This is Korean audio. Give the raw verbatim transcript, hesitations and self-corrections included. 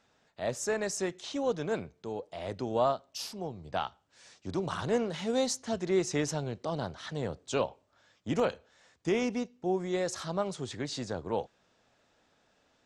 에스엔에스의 키워드는 또 애도와 추모입니다. 유독 많은 해외 스타들이 세상을 떠난 한 해였죠. 일월 데이빗 보위의 사망 소식을 시작으로